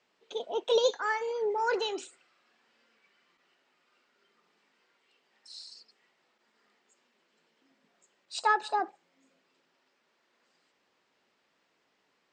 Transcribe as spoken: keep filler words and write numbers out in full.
Click on more games. Stop, stop.